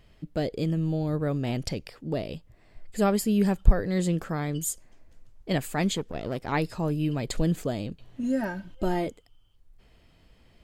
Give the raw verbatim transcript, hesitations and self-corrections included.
but in a more romantic way. Because obviously you have partners in crimes in a friendship way. Like, I call you my twin flame. Yeah. But